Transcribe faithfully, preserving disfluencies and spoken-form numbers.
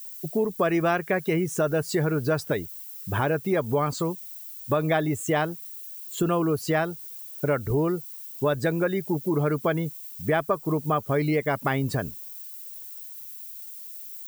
कुकुर परिवारका केही सदस्यहरू जस्तै भारतीय ब्वाँसो, बङ्गाली स्याल, सुनौलो स्याल र ढोल वा जङ्गली कुकुरहरू पनि व्यापक रूपमा फैलिएका पाइन्छन्।